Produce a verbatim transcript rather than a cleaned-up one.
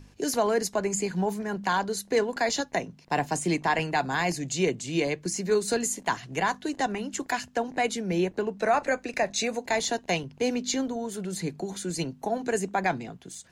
E os valores podem ser movimentados pelo Caixa Tem. Para facilitar ainda mais o dia a dia, é possível solicitar gratuitamente o cartão Pé de Meia pelo próprio aplicativo Caixa Tem, permitindo o uso dos recursos em compras e pagamentos.